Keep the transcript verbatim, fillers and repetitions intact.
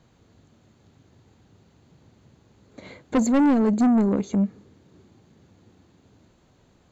позвони аладдин милохин